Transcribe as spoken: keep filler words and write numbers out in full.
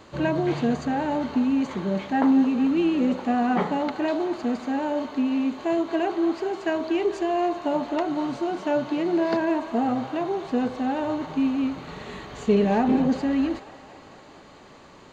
Clabuță sauti, săvăta miriuita, fau clabuță sauti, fau clabuță sautiența, fau clabuță sautienda, fau clabuță sauti, se la musă